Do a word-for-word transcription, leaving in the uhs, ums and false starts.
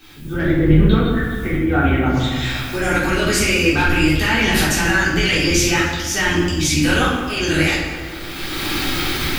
Durante veinte minutos te abriremos. Bueno, recuerdo que se va a proyectar en la fachada de la iglesia San Isidoro el Real.